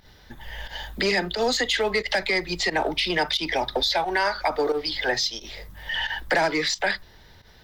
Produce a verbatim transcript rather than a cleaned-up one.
Během toho se člověk také více naučí například o saunách a borových lesích. Právě vztah